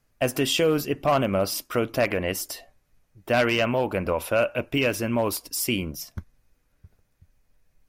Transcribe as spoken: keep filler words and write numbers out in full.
As the show's eponymous protagonist, Daria Morgendorffer appears in most scenes.